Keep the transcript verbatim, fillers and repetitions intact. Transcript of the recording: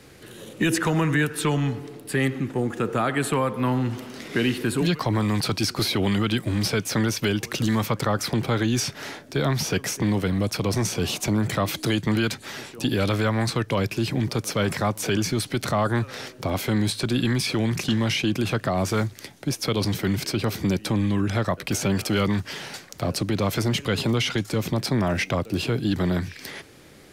Jetzt kommen wir zum zehnten Punkt der Tagesordnung. Bericht des Wir kommen nun zur Diskussion über die Umsetzung des Weltklimavertrags von Paris, der am sechsten November zweitausendsechzehn in Kraft treten wird. Die Erderwärmung soll deutlich unter zwei Grad Celsius betragen. Dafür müsste die Emission klimaschädlicher Gase bis zweitausendfünfzig auf netto null herabgesenkt werden. Dazu bedarf es entsprechender Schritte auf nationalstaatlicher Ebene.